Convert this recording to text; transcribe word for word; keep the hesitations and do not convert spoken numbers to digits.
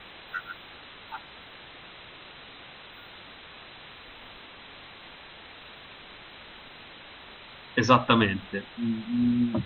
Esattamente. Mhmm